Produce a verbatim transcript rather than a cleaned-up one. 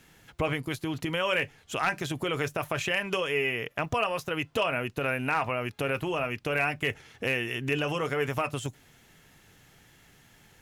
proprio in queste ultime ore, anche su quello che sta facendo, e è un po' la vostra vittoria, la vittoria del Napoli, la vittoria tua, la vittoria anche eh, del lavoro che avete fatto su